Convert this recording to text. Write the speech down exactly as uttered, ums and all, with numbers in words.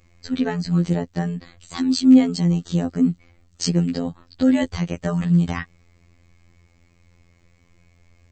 소리방송을 들었던 삼십 년 전의 기억은 지금도 또렷하게 떠오릅니다.